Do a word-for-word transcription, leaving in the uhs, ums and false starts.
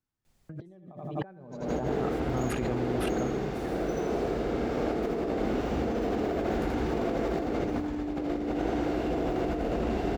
Continent Africa में हो सकता है। हाँ, अफ्रीका में अफ्रीका में